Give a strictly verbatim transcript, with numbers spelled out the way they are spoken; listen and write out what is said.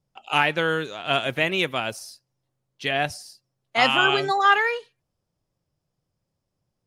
either uh, if any of us, Jess, ever uh, win the lottery?